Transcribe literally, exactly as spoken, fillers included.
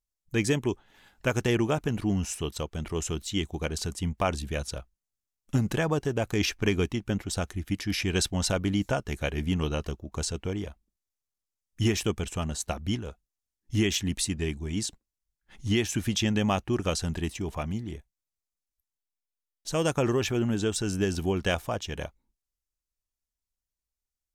De exemplu, dacă te-ai rugat pentru un soț sau pentru o soție cu care să-ți împarți viața, întreabă-te dacă ești pregătit pentru sacrificiu și responsabilitate care vin odată cu căsătoria. Ești o persoană stabilă? Ești lipsit de egoism? Ești suficient de matur ca să întreții o familie? Sau dacă îl rogi pe Dumnezeu să-ți dezvolte afacerea,